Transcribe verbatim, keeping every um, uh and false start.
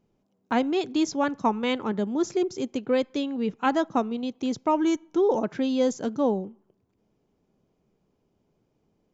I made this one comment on the Muslims integrating with other communities probably two or three years ago